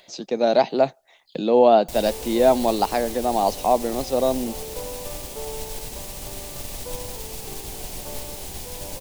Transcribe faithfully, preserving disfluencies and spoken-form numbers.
بس كده رحلة اللي هو تلات أيام ولا حاجة كده مع أصحابي مثلا.